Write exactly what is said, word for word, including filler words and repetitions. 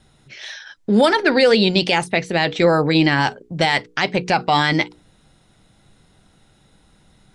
One of the really unique aspects about your arena that I picked up on